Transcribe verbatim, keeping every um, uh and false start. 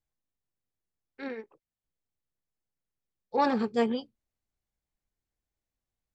응. 오늘 갑자기?